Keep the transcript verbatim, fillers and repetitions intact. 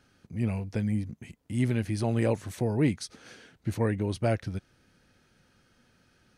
you know, then he, even if he's only out for four weeks before he goes back to the